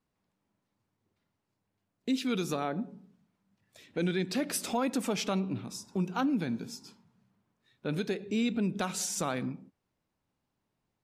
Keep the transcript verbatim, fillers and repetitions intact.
Ich würde sagen, wenn du den Text heute verstanden hast und anwendest, dann wird er eben das sein,